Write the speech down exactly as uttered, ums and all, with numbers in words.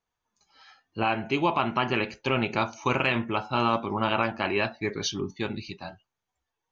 La antigua pantalla electrónica fue reemplazada por una gran calidad y resolución digital.